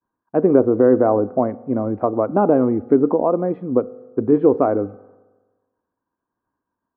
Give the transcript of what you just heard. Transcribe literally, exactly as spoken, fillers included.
I think that's a very valid point. You know, when you talk about not only physical automation, but the digital side of